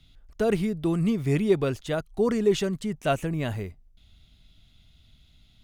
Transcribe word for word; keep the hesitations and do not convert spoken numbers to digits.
तर ही दोन्ही व्हेरिएबल्सच्या कोरिलेशनची चाचणी आहे.